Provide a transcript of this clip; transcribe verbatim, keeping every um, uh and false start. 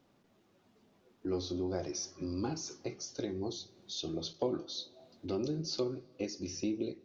Los lugares más extremos son los polos, donde el Sol es visible